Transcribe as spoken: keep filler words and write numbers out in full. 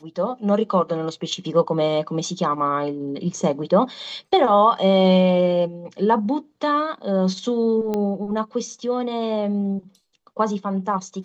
non ricordo nello specifico come, come si chiama il, il seguito, però eh, la butta eh, su una questione mh, quasi fantastica